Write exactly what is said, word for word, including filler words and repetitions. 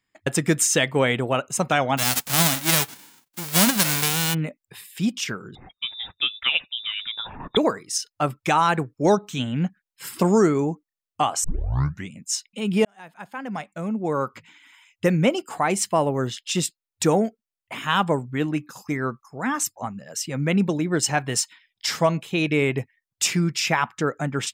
That's a good segue to what something I want to ask Colin. You know, one of the main features stories of God working through us beings. And you know, I found in my own work that many Christ followers just don't have a really clear grasp on this. You know, many believers have this truncated two chapter understanding